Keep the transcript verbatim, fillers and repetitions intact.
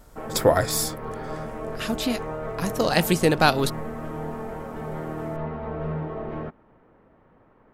Twice. How'd you... I thought everything about it was